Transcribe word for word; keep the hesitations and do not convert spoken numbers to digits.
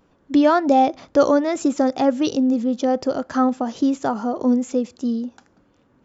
Beyond that, the onus is on every individual to account for his or her own safety.